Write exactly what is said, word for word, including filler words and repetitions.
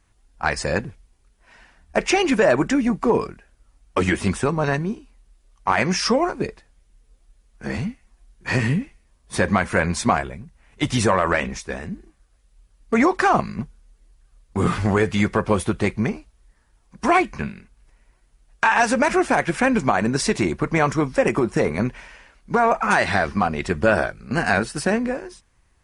I said. "A change of air would do you good." "Oh, you think so, mon ami?" "I am sure of it." "Eh? Eh?" said my friend, smiling. "It is all arranged, then?" "Will you come?" "Where do you propose to take me?" "Brighton. As a matter of fact, a friend of mine in the city put me on to a very good thing, and, well, I have money to burn, as the saying goes."